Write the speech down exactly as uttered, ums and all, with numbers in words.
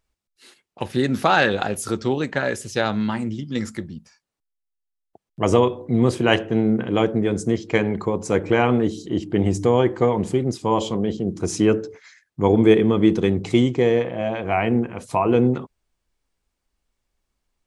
Auf jeden Fall. Als Rhetoriker ist es ja mein Lieblingsgebiet. Also ich muss vielleicht den Leuten, die uns nicht kennen, kurz erklären. Ich, ich bin Historiker und Friedensforscher. Mich interessiert, warum wir immer wieder in Kriege äh, reinfallen.